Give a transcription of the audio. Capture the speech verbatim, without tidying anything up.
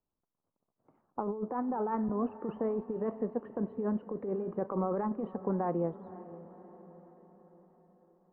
Al voltant de l'anus posseeix diverses extensions que utilitza com a brànquies secundàries.